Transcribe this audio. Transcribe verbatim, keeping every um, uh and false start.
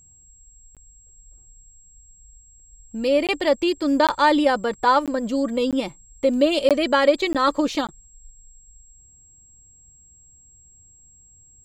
मेरे प्रति तुं'दा हालिया बर्ताव मंजूर नेईं ऐ ते में एह्दे बारे च नाखुश आं।